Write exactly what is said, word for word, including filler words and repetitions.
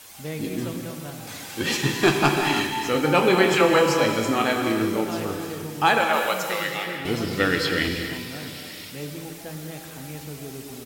Đề nghị sống đông là. So the W H O website does not have any results for. I don't know what's going on. This is very strange.